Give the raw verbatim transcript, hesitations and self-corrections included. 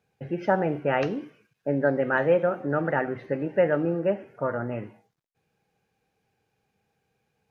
Precisamente ahí en donde Madero nombra a Luis Felipe Domínguez coronel.